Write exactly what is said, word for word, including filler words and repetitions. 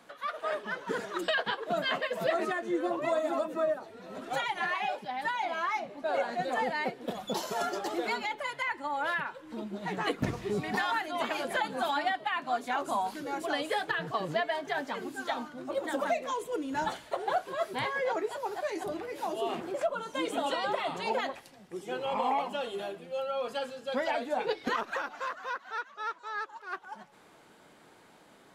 喝下去会不会啊？会不会啊？再来，再来，再来！你不要给他太大口啦，太大口，你不要把你自己撑走，要大口小口，不能一定要大口，不要不要这样讲，不是这样，不是这样。怎么可以告诉你呢？来，哎呦，你是我的对手，怎么可以告诉你？你是我的对手，追看追看。我先说我这里了，你说我下次再推下去。